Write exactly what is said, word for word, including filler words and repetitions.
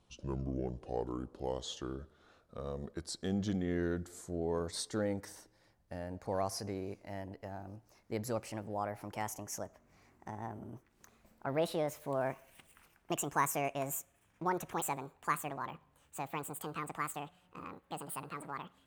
It's number one pottery plaster. Um, it's engineered for strength and porosity and um, the absorption of water from casting slip. Um, our ratios for mixing plaster is one to zero point seven plaster to water. So for instance, ten pounds of plaster um, goes into seven pounds of water.